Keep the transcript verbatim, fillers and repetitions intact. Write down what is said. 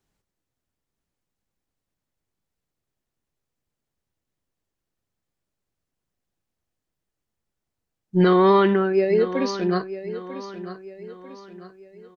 No, no había habido persona, no había habido persona, no había habido persona.